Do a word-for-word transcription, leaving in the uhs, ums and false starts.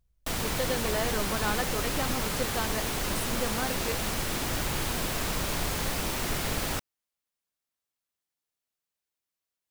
புத்தகங்களை ரொம்ப நாளா துடைக்காம வச்சிருக்காங்க. அசிங்கமா இருக்கு.